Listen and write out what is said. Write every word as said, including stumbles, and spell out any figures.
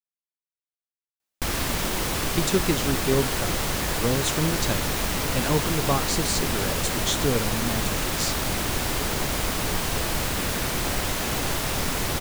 He took his refilled cup, rose from the table, and opened the box of cigarettes which stood on the mantelpiece.